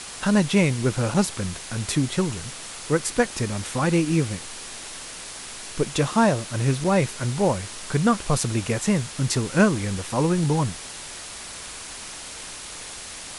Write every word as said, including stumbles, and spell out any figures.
Hannah Jane, with her husband and two children, were expected on Friday evening. But Jehiel and his wife and boy could not possibly get in until early in the following morning.